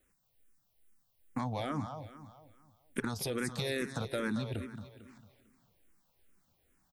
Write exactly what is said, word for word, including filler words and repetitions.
Oh, wow. Pero ¿sobre qué trataba el libro?